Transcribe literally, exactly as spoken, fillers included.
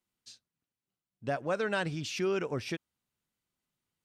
that whether or not he should or should